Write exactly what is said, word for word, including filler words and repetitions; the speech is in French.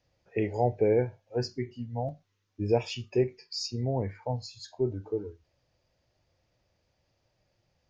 et grands-pères, respectivement, des architectes Simon et Francisco de Cologne.